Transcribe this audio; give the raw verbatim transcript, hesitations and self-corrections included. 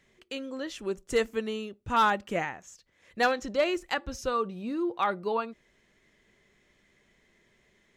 English with Tiffany podcast. Now, in today's episode, you are going